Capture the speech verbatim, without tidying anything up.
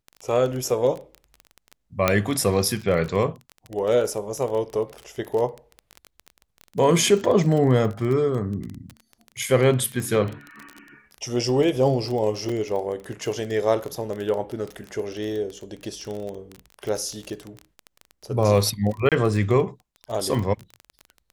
Salut, ça va? Bah écoute, ça va super et toi? Ouais, ça va, ça va au top. Tu fais quoi? Bon, je sais pas, je m'ennuie un peu. euh, Je fais rien de spécial. Tu veux jouer? Viens, on joue à un jeu genre euh, culture générale, comme ça on améliore un peu notre culture G euh, sur des questions euh, classiques et tout. Ça te dit? Bah c'est mon live, vas-y go. Ça me Allez, va.